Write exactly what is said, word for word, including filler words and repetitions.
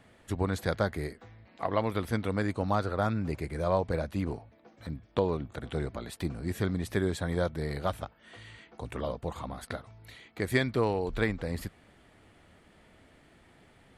supone este ataque. Hablamos del centro médico más grande que quedaba operativo en todo el territorio palestino. Dice el Ministerio de Sanidad de Gaza, controlado por Hamás, claro, que ciento treinta instituciones